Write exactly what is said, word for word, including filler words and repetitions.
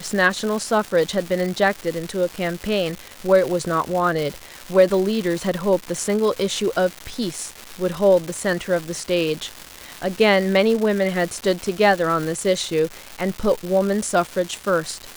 national suffrage had been injected into a campaign where it was not wanted, where the leaders had hoped the single issue of peace would hold the center of the stage. Again, many women had stood together on this issue and put woman suffrage first.